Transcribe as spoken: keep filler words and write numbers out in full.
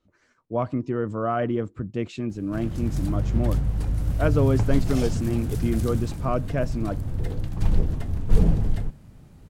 walking through a variety of predictions and rankings and much more. As always, thanks for listening. If you enjoyed this podcast and like